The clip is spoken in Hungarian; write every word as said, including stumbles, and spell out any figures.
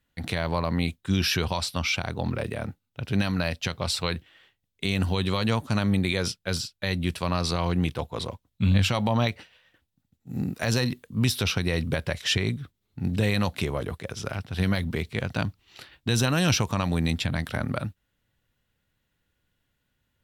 kell valami külső hasznosságom legyen. Tehát, hogy nem lehet csak az, hogy én hogy vagyok, hanem mindig ez, ez együtt van azzal, hogy mit okozok. Uh-huh. És abban meg ez egy, biztos, hogy egy betegség, de én oké okay vagyok ezzel. Tehát én megbékéltem. De ezzel nagyon sokan amúgy nincsenek rendben.